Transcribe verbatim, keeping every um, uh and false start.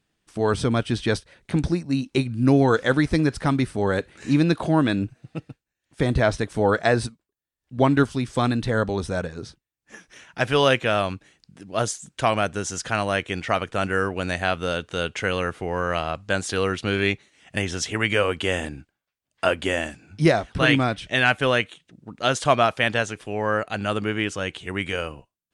for so much as just completely ignore everything that's come before it, even the Corman Fantastic Four, as wonderfully fun and terrible as that is. I feel like um, us talking about this is kind of like in Tropic Thunder when they have the, the trailer for uh, Ben Stiller's movie, and he says, "Here we go again, again." Yeah, pretty like, much. And I feel like us talking about Fantastic Four, another movie is like, "Here we go